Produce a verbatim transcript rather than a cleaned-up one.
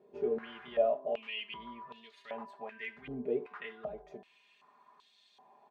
social media, or maybe even your friends when they win big, they like to